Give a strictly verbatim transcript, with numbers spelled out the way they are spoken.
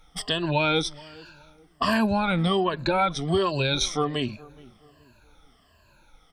Often was, I want to know what God's will is for me.